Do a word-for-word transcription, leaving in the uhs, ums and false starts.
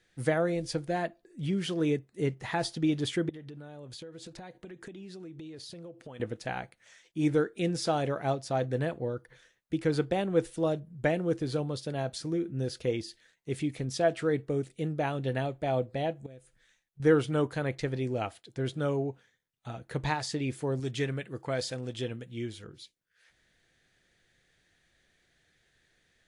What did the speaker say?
variants of that. Usually it, it has to be a distributed denial of service attack, but it could easily be a single point of attack, either inside or outside the network, because a bandwidth flood, bandwidth is almost an absolute in this case. If you can saturate both inbound and outbound bandwidth, there's no connectivity left. There's no uh, capacity for legitimate requests and legitimate users.